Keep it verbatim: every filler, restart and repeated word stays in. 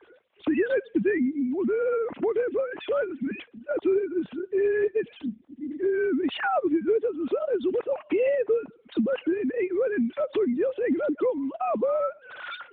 Sicherheitsbedenken oder whatever, ich weiß es nicht. Also es, es, ich habe gehört, dass es sowas auch gäbe, zum Beispiel in, in Fahrzeugen, die aus England kommen, aber